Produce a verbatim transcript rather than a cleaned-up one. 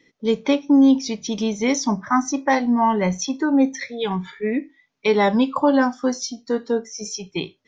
Les techniques utilisées sont principalement la cytométrie en flux et la microlymphocytotoxicité.